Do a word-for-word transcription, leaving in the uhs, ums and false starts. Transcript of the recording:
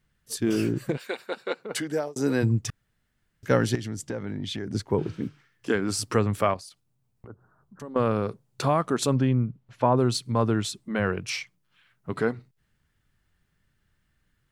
to two thousand ten conversation with Stefan, and he shared this quote with me. Okay, this is President Faust. From a talk or something, father's, mother's marriage. Okay?